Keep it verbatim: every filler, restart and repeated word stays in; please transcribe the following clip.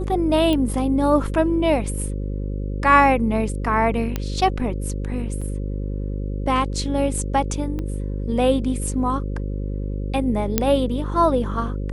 the names I know from nurse, gardener's garter, shepherd's purse, bachelor's buttons, lady smock, and the lady hollyhock.